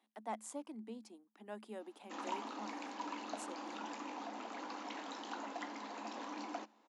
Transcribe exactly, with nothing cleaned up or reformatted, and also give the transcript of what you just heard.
At that second beating, Pinocchio became very quiet and said nothing.